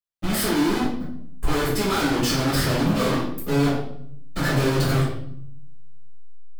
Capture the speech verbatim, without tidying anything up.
לפעמים פרויקטים העלות שלהם מתחילה לגדול, או אקדמיות